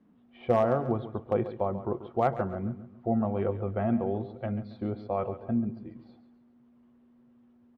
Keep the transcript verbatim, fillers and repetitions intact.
Shire was replaced by Brooks Wackerman, formerly of the Vandals and Suicidal Tendencies.